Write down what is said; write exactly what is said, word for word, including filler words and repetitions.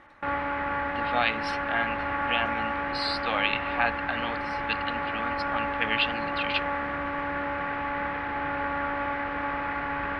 Device and Brahmin story had a noticeable influence on Persian literature.